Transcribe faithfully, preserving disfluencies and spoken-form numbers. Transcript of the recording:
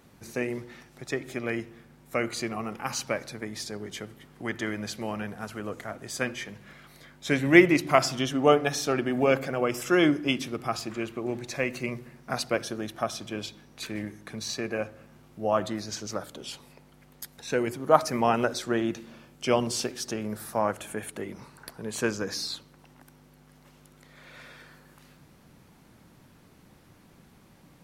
theme, particularly focusing on an aspect of Easter, which we're doing this morning as we look at the Ascension. So as we read these passages, we won't necessarily be working our way through each of the passages, but we'll be taking aspects of these passages to consider why Jesus has left us. So with that in mind, let's read John sixteen, five to fifteen. And it says this.